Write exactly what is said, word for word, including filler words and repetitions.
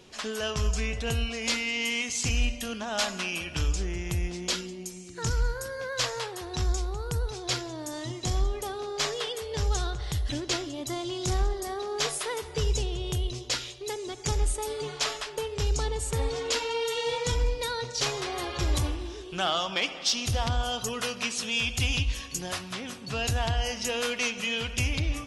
love ಬೀಟಲ್ಲಿ seat ನಾ ನೀಡುವೆ ಡೌಡೌ ಎನ್ನುವ ಹೃದಯದಲ್ಲಿ ಲವ್ ಲವ್ ಸತ್ತಿದೆ ನನ್ನ ಕನಸಲ್ಲಿ ಬೆಣ್ಣೆ ಮನಸ್ಸಲ್ಲಿ ನನ್ನ ಚೆಲ್ಲದೆ ನಾ ಮೆಚ್ಚಿದ ಹುಡುಗಿ ಸ್ವೀಟಿ ನಮ್ಮಿಬ್ಬರ ಜೋಡಿ ಬ್ಯೂಟಿ